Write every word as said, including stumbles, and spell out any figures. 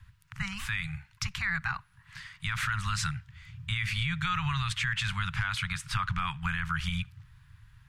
thing, thing to care about. Yeah, friends, listen. If you go to one of those churches where the pastor gets to talk about whatever he